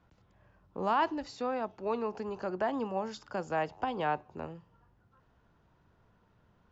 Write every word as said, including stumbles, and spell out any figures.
Ладно, все, я понял, ты никогда не можешь сказать, понятно.